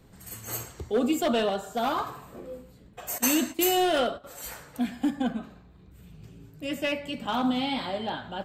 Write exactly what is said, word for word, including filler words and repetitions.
어디서 배웠어? 유튜브. 이 새끼 다음에 아일라